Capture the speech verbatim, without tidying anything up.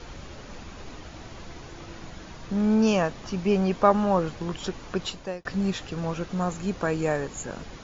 нет тебе не поможет лучше почитай книжки может мозги появятся